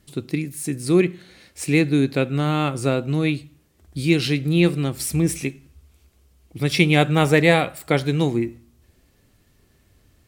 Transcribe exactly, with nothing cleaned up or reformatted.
что тридцать зорь следуют одна за одной ежедневно, в смысле значение одна заря в каждый новый